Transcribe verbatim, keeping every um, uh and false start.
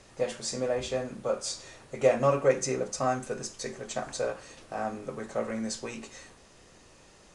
the actual simulation, but again, not a great deal of time for this particular chapter um, that we're covering this week.